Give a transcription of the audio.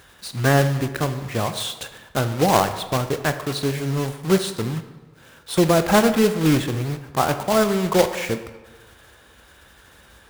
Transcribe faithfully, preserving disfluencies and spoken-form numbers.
men become just and wise by the acquisition of wisdom, so by parity of reasoning, by acquiring godship,